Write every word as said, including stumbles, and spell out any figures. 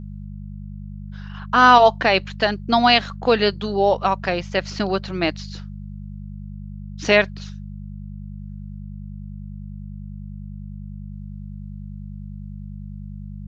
Ah, ok, portanto não é recolha do. ó- Ok, isso deve ser um outro método, certo?